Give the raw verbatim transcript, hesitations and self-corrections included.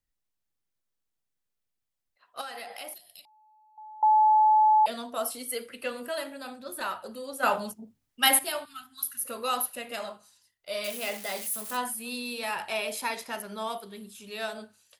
Olha, essa eu não posso dizer porque eu nunca lembro o nome dos, ál- dos álbuns. Mas tem algumas músicas que eu gosto, que é aquela é, Realidade de Fantasia, é, Chá de Casa Nova, do Henrique e Juliano.